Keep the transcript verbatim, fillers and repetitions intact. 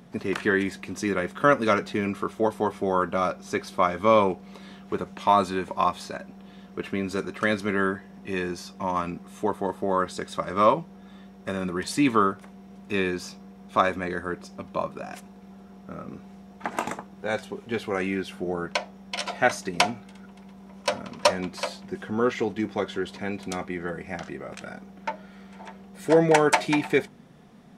tape here, you can see that I've currently got it tuned for four forty-four point six five zero with a positive offset, which means that the transmitter is on four forty-four point six five zero and then the receiver is five megahertz above that. Um, that's what, just what I use for testing, um, and the commercial duplexers tend to not be very happy about that. Four more T fifty